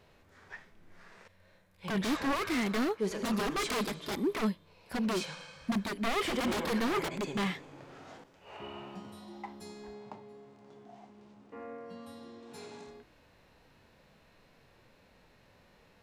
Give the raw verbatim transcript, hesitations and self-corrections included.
Con bé thối tha đó bây giờ mới trời giặt giảnh rồi. Không được, mình tuyệt đối không để cho nó gặp được bà.